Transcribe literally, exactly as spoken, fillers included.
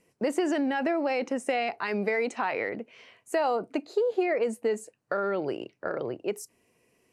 This is another way to say I'm very tired. So the key here is this early, early. It's